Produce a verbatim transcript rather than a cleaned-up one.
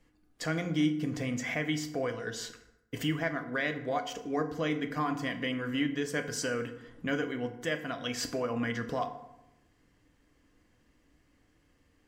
Tongue and Geek contains heavy spoilers. If you haven't read, watched, or played the content being reviewed this episode, know that we will definitely spoil major plot